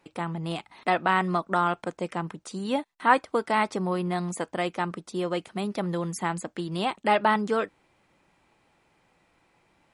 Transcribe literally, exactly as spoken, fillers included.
កម្មម្នាក់ដែលបានមកដល់ប្រទេសកម្ពុជាហើយធ្វើការជាមួយនឹងស្ត្រីកម្ពុជាវ័យក្មេងចំនួនសាមសិបពីរនាក់ដែលបានយល់